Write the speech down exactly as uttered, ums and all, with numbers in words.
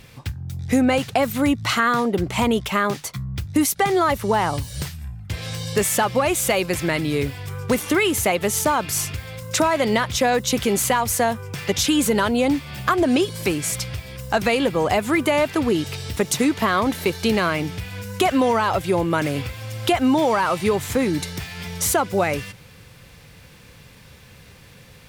who make every pound and penny count, who spend life well. The Subway Savers Menu, with three Savers subs. Try the Nacho Chicken Salsa, the Cheese and Onion, and the Meat Feast. Available every day of the week for two pounds fifty-nine. Get more out of your money. Get more out of your food. Subway.